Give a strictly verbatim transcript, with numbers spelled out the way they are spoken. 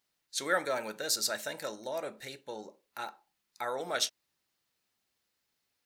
So where I'm going with this is I think a lot of people are, are almost